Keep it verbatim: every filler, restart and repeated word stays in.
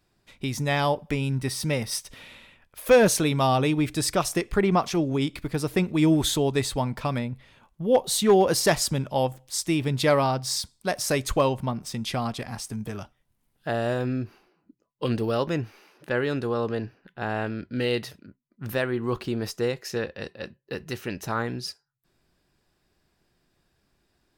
He's now been dismissed. Firstly, Marley, we've discussed it pretty much all week because I think we all saw this one coming. What's your assessment of Steven Gerrard's, let's say, twelve months in charge at Aston Villa? Um, underwhelming. Very underwhelming. Um, made very rookie mistakes at, at, at different times.